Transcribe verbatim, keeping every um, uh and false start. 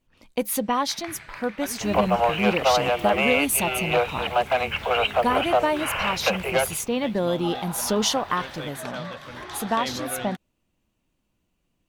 It's Sebastian's purpose-driven leadership that really sets him apart. Guided by his passion for sustainability and social activism, Sebastian spent